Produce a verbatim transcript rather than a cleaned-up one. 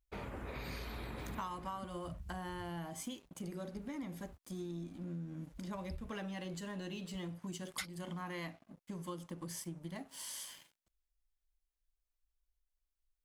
Ciao Paolo, Eh, sì, ti ricordi bene, infatti mh, diciamo che è proprio la mia regione d'origine in cui cerco di tornare più volte possibile.